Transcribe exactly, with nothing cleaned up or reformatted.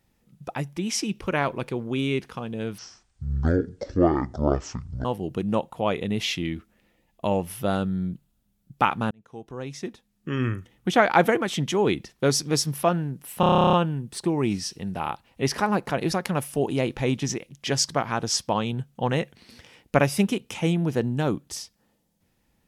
D C put out like a weird kind of not quite a graphic novel, but not quite an issue of um, Batman Incorporated, mm. which I, I very much enjoyed. There's there's some fun fun stories in that. It's kind of like kind of, it was like kind of forty-eight pages. It just about had a spine on it, but I think it came with a note